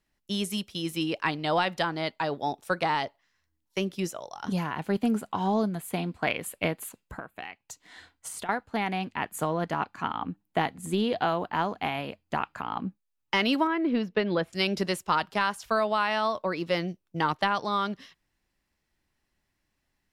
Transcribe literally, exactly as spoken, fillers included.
Easy peasy. I know I've done it. I won't forget. Thank you, Zola. Yeah, everything's all in the same place. It's perfect. Start planning at Zola dot com. That's Z O L A dot com. Anyone who's been listening to this podcast for a while, or even not that long,